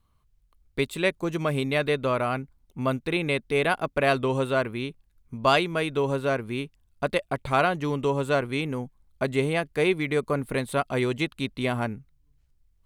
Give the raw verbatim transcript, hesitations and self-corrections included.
ਪਿਛਲੇ ਕੁਝ ਮਹੀਨਿਆਂ ਦੇ ਦੌਰਾਨ, ਮੰਤਰੀ ਨੇ ਤੇਰਾਂ ਅਪ੍ਰੈਲ ਦੋ ਹਜ਼ਾਰ ਵੀਹ, ਬਾਈ ਮਈ ਦੋ ਹਜ਼ਾਰ ਵੀਹ ਅਤੇ ਅਠਾਰਾਂ ਜੂਨ ਦੋ ਹਜ਼ਾਰ ਵੀਹ ਨੂੰ ਅਜਿਹੀਆਂ ਕਈ ਵੀਡੀਓ ਕਾਨਫ਼ਰੰਸਾਂ ਆਯੋਜਿਤ ਕੀਤੀਆਂ ਹਨ।